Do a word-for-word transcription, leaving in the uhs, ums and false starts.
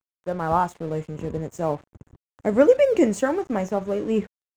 than my last relationship in itself. I've really been concerned with myself lately.